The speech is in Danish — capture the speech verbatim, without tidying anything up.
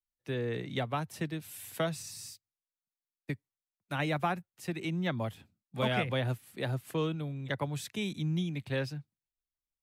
øh, jeg var til det først... Det, nej, jeg var til det, inden jeg måtte. Hvor, okay. jeg, hvor jeg, havde, jeg havde fået nogle... Jeg går måske i niende klasse.